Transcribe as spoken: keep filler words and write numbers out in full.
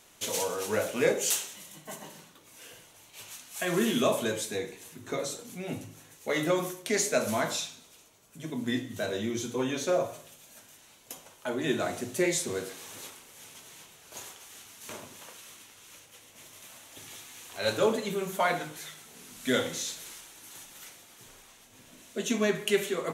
Or red lips. I really love lipstick because mm, when you don't kiss that much, you can be better use it on yourself. I really like the taste of it. And I don't even find it girlish. But you may give your